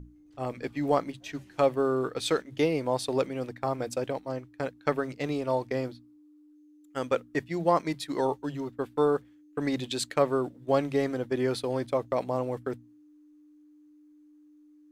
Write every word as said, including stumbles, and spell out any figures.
Um, if you want me to cover a certain game, also let me know in the comments. I don't mind covering any and all games. Um, but if you want me to, or, or you would prefer for me to just cover one game in a video, so only talk about Modern Warfare